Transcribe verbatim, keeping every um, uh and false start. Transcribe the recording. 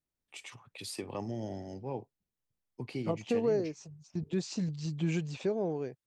Tu, tu vois que c'est vraiment... Waouh. Ok, il y a du Après, ouais, challenge. c'est c'est deux styles di- de jeu différents en vrai.